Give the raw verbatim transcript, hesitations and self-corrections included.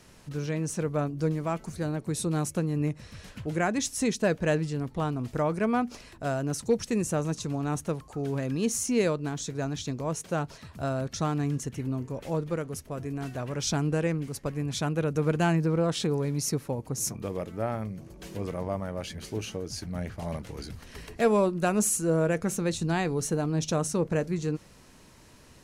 Udruženja Srba Donja Vakufljana koji su nastanjeni u Gradišci. Šta je predviđeno planom programa na Skupštini saznaćemo u nastavku emisije od našeg današnjeg gosta, člana inicijativnog odbora, gospodina Davora Šandare. Gospodine Šandara, dobar dan i dobrodošli u emisiju Fokusu. Dobar dan, pozdrav vama i vašim slušalcima i hvala na pozivu. Evo, danas, rekla sam već u najavu, u sedamnaest časova predviđen